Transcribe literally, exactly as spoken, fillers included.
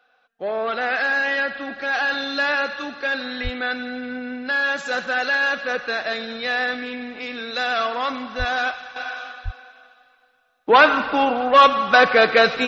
قال آيتك ألا تكلم الناس ثلاثة أيام إلا رمزا واذكر ربك كثيرا